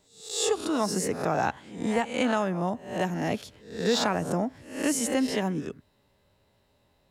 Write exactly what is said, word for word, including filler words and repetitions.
surtout dans ce secteur-là, il y a énormément d'arnaques, de charlatans, de systèmes pyramidaux.